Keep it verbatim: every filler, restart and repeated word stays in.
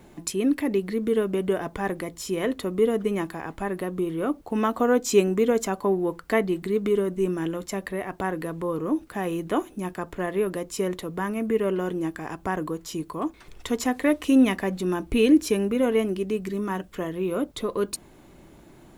Tin ka digri biro bedo apar gachiel to biro dhi nyaka apar gabiriyo, kuma koro chieng' biro chako wuok ka digri biro dhi malo chakre apar gaboro kaidho nyaka prariyo gachiel to bang'e biro lor nyaka apar gochiko. To chakre kiny nyaka Jumapil chieng' biro rieny gi digri mar prariyo to ot